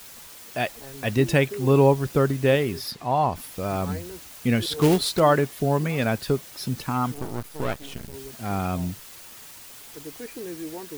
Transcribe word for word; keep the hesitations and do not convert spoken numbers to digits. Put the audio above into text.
I, I did take a little over thirty days off. Um, you know, school started for me, and I took some time for reflection. Um, but the question is, you want to